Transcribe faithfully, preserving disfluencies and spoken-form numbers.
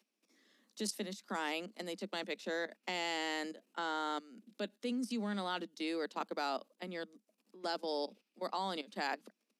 just finished crying, and they took my picture. And um, but things you weren't allowed to do or talk about, and your level were all in your tag